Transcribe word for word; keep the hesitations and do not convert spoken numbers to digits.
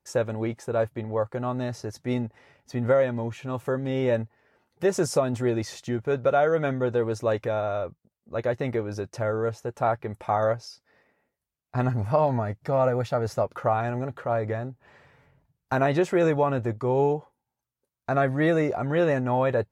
seven weeks that I've been working on this. It's been it's been very emotional for me, and this is, sounds really stupid, but I remember there was like a like I think it was a terrorist attack in Paris, and I'm oh my god, I wish I would stop crying. I'm gonna cry again, and I just really wanted to go, and I really I'm really annoyed at